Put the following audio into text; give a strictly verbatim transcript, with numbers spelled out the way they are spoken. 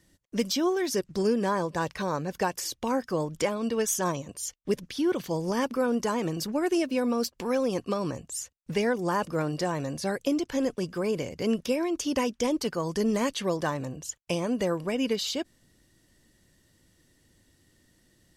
The jewelers at Blue Nile dot com have got sparkle down to a science with beautiful lab-grown diamonds worthy of your most brilliant moments. Their lab-grown diamonds are independently graded and guaranteed identical to natural diamonds, and they're ready to ship.